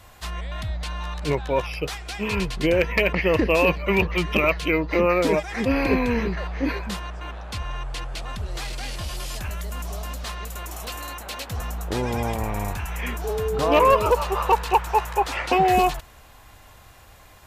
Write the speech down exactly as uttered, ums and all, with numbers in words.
Non posso. Non so come mostrarti ancora, ma... Oh. No!